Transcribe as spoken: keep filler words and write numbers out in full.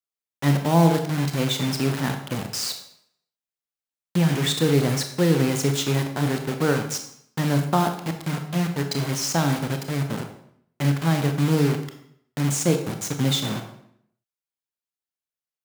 and all the temptations you have guessed. He understood it as clearly as if she had uttered the words, and the thought kept him anchored to his side of the table, in a kind of moved and sacred submission.